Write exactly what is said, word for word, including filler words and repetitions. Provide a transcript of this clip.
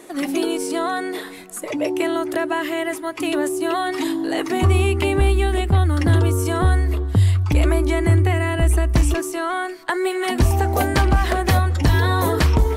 Definición, se ve que lo trabajé es motivación. Le pedí que me ayude con una visión que me llene entera de satisfacción. A mí me gusta cuando baja downtown.